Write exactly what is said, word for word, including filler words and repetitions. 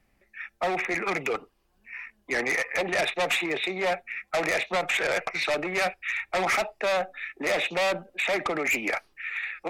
أو في الأردن، يعني لأسباب سياسية أو لأسباب اقتصادية أو حتى لأسباب سيكولوجية.